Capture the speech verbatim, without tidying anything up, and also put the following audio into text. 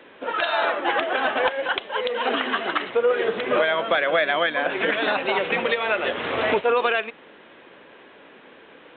Buena, compadre, buena, buena. Un saludo para el niño.